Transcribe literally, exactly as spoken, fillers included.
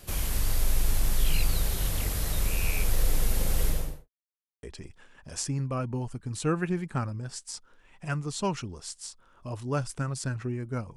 as seen by both the conservative economists and the socialists of less than a century ago.